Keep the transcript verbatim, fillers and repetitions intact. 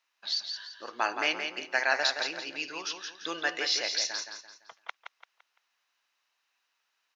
normalment integrades per individus d'un mateix sexe.